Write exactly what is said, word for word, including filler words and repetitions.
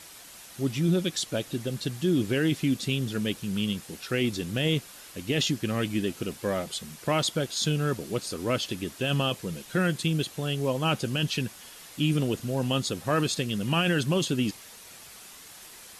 would you have expected them to do? Very few teams are making meaningful trades in May. I guess you can argue they could have brought up some prospects sooner, but what's the rush to get them up when the current team is playing well? Not to mention, even with more months of harvesting in the minors, most of these